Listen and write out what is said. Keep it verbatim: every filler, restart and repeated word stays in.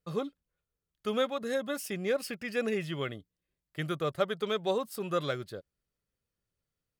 ରାହୁଲ, ତୁମେ ବୋଧେ ଏବେ ସିନିୟର ସିଟିଜେନ୍ ହେଇଯିବଣି, କିନ୍ତୁ ତଥାପି ତୁମେ ବହୁତ ସୁନ୍ଦର ଲାଗୁଚ ।